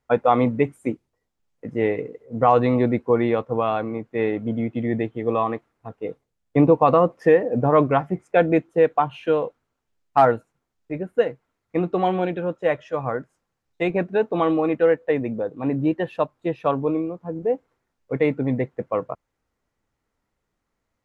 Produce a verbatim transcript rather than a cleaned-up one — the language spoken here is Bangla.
হয়তো আমি দেখছি যে ব্রাউজিং যদি করি অথবা এমনিতে ভিডিও টিডিও দেখি, এগুলো অনেক থাকে। কিন্তু কথা হচ্ছে ধরো গ্রাফিক্স কার্ড দিচ্ছে পাঁচশো হার্জ, ঠিক আছে, কিন্তু তোমার মনিটর হচ্ছে একশো হার্জ, সেই ক্ষেত্রে তোমার মনিটরেরটাই দেখবে, মানে যেটা সবচেয়ে সর্বনিম্ন থাকবে ওইটাই তুমি দেখতে পারবা।